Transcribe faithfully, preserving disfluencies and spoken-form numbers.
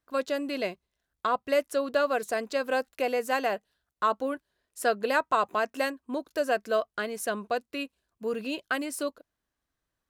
वचन दिलें आपले चवदा वर्सांचें व्रत केलें जाल्यार आपूण सगल्या पापांतल्यान मुक्त जातलों आनी संपत्ती, भुरगीं आनी सूख